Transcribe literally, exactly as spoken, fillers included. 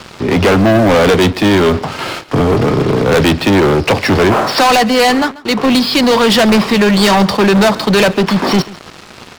Également, elle avait été, euh, euh, elle avait été euh, torturée. Sans l'A D N, les policiers n'auraient jamais fait le lien entre le meurtre de la petite Cécile